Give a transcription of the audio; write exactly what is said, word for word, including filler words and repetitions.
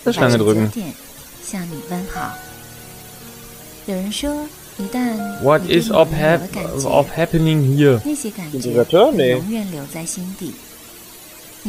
Das lange drücken. What is up hap of happening here? Integrateur? Nee.